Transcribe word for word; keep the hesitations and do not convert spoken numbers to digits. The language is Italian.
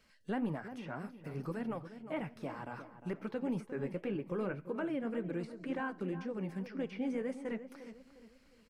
La minaccia per il governo era chiara. Le protagoniste dai capelli color arcobaleno avrebbero ispirato le giovani fanciulle cinesi ad essere